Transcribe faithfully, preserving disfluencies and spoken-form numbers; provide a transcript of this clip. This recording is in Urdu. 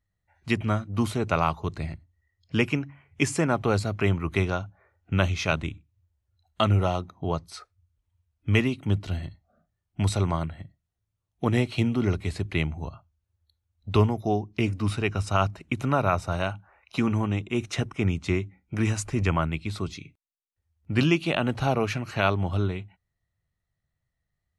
جتنا دوسرے طلاق ہوتے ہیں، لیکن اس سے نہ تو ایسا پریم رکے گا نہ ہی شادی۔ انوراگ وتس۔ میرے ایک متر ہیں، مسلمان ہیں، انہیں ایک ہندو لڑکے سے پریم ہوا۔ دونوں کو ایک دوسرے کا ساتھ اتنا راس آیا کہ انہوں نے ایک چھت کے نیچے گرہستھی جمانے کی سوچی۔ دلی کے انتھا روشن خیال محلے